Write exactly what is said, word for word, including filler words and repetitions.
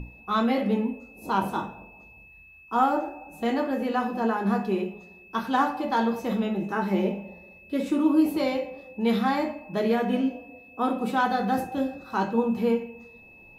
आमिर बिन सासा और ज़ैनब रज़ियल्लाहु तआला अन्हा के अखलाक के ताल्लुक़ से हमें मिलता है कि शुरू ही से नहायत दरिया दिल और कुशादा दस्त खातून थे।